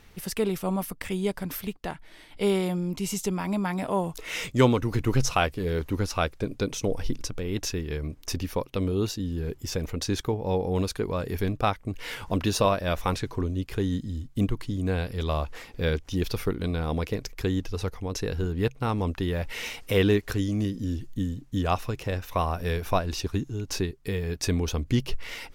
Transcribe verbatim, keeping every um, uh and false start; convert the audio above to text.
i forskellige former for krige og konflikter øh, de sidste mange, mange år. Jo, men du kan, du kan trække, du kan trække den, den snor helt tilbage til, øh, til de folk, der mødes i, i San Francisco og, og underskriver F N-pagten. Om det så er franske kolonikrige i Indokina, eller øh, de efterfølgende amerikanske krige, det der så kommer til at hedde Vietnam, om det er alle krigene i, i, i Afrika fra, øh, fra Algeriet til, øh, til Mozambique.